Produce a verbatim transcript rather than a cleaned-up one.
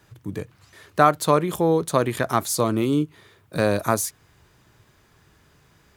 بوده. در تاریخ و تاریخ افسانه‌ای از